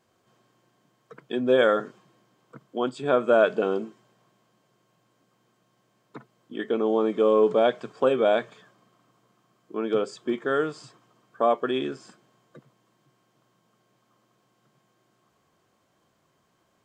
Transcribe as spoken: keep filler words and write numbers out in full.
in there, once you have that done, you're going to want to go back to playback. You want to go to speakers, properties,